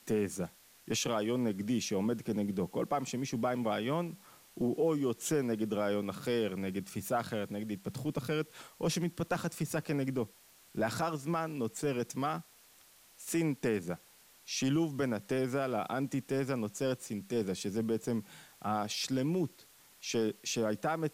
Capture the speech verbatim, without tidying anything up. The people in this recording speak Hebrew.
תזה. יש רעיון נגדי שעומד כנגדו. כל פעם שמישהו בא עם רעיון, הוא או יוצא נגד רעיון אחר, נגד תפיסה אחרת, נגד התפתחות אחרת, או שמתפתחת תפיסה כנגדו. לאחר זמן נוצרת מה? סינתזה. שילוב בין התזה לאנטיתזה נוצרת סינתזה, שזה בעצם השלמות ש... שהייתה